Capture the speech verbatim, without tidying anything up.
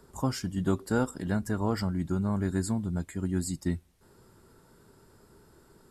proche du docteur et l'interroge en lui donnant les raisons de ma curiosité.